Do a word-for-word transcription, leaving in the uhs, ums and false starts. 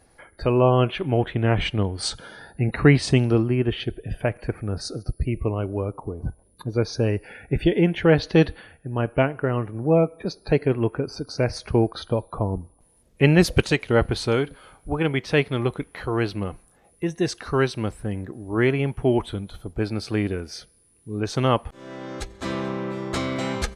to large multinationals, increasing the leadership effectiveness of the people I work with. As I say, if you're interested in my background and work, just take a look at success talks dot com. In this particular episode, we're going to be taking a look at charisma. Is this charisma thing really important for business leaders? Listen up.